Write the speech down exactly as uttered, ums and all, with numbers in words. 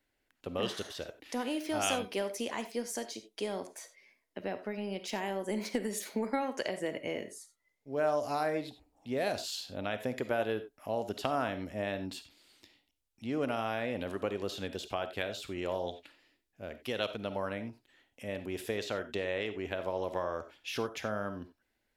the most upset. Don't you feel um, so guilty? I feel such guilt about bringing a child into this world as it is. Well, I, yes. And I think about it all the time. And you and I and everybody listening to this podcast, we all uh, get up in the morning and we face our day. We have all of our short-term